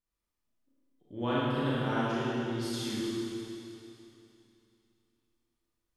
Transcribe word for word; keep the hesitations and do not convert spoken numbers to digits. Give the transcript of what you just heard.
One can imagine these two